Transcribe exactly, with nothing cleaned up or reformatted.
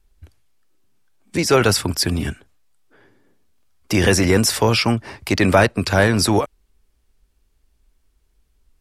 Wie soll das funktionieren? Die Resilienzforschung geht in weiten Teilen so